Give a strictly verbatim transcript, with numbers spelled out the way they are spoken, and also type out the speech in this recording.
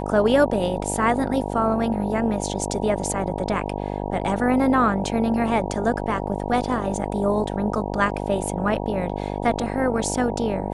Chloe obeyed, silently following her young mistress to the other side of the deck, but ever and anon turning her head to look back with wet eyes at the old wrinkled black face and white beard that to her were so dear,